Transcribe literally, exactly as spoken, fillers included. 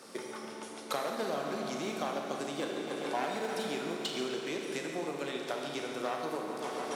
கடந்த ஆண்டு இதே காலப்பகுதியில் ஆயிரத்தி இருநூற்றி ஏழு பேர் தெருவோரங்களில் தங்கியிருந்ததாகவும்